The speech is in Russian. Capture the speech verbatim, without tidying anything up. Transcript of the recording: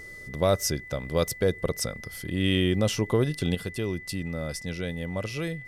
двадцать, там, двадцать пять процентов. И наш руководитель не хотел идти на снижение маржи,